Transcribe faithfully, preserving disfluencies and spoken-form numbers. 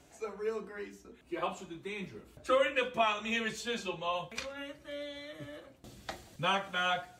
It's a real greaser. It helps with the dandruff. Throw it in the pot. Let me hear it sizzle, Mo. Knock, knock.